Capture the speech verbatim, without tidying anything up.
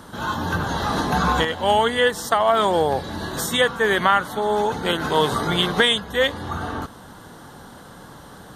Eh, hoy es sábado siete de marzo del dos mil veinte.